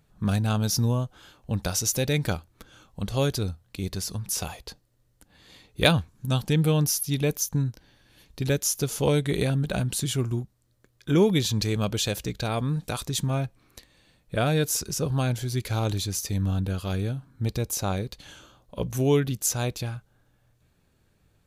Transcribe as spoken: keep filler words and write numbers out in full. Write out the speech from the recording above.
Mein Name ist Noah und das ist der Denker. Und heute geht es um Zeit. Ja, nachdem wir uns die, letzten, die letzte Folge eher mit einem psychologischen Thema beschäftigt haben, dachte ich mal, ja, jetzt ist auch mal ein physikalisches Thema an der Reihe mit der Zeit, obwohl die Zeit ja